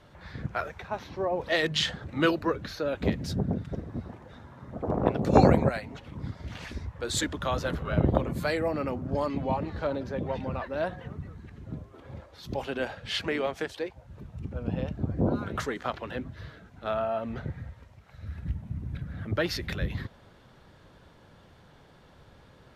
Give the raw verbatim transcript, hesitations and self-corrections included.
at the Castrol Edge Millbrook circuit in the pouring rain. But supercars everywhere. We've got a Veyron and a one one, Koenigsegg one one up there. Spotted a Shmee one fifty over here. I'm going to creep up on him. Um, and basically,